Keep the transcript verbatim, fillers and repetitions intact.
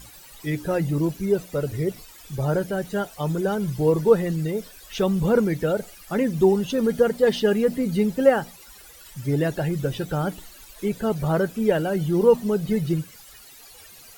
एका युरोपीय स्पर्धेत भारताच्या अमलान बोर्गोहेनने शंभर मीटर आणि दोनशे मीटरच्या शर्यती जिंकल्या. गेल्या काही दशकात एका भारतीयाला युरोपमध्ये जिंक